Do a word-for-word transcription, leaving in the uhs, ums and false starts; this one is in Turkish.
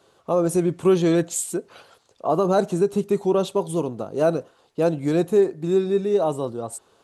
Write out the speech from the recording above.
Ama mesela bir proje yöneticisi, adam herkese tek tek uğraşmak zorunda. Yani yani yönetebilirliği azalıyor aslında.